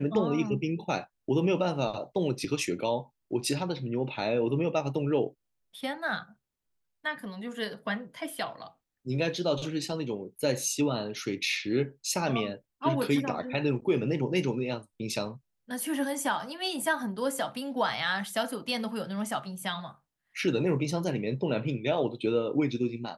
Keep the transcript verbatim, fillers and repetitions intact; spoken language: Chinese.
可能冻了一盒哦，冰块，我都没有办法冻了几盒雪糕，我其他的什么牛排我都没有办法冻肉。天呐，那可能就是环太小了。你应该知道，就是像那种在洗碗水池下哦，面，就哦，是可以我知道，打开那种柜门那种那种那样子冰箱。那确实很小，因为你像很多小宾馆呀、小酒店都会有那种小冰箱嘛。是的，那种冰箱在里面冻两瓶饮料，我都觉得位置都已经满